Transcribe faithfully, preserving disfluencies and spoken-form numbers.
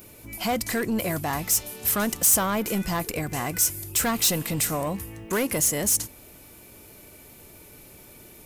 head curtain airbags, front side impact airbags, traction control, brake assist,